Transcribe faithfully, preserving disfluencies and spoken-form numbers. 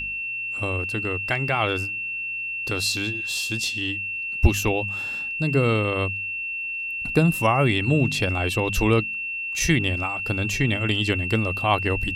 呃这个尴尬的的时时期不说，那个跟 Ferrari 目前来说，除了去年啦，可能去年二零一九年跟 Leclerc 有比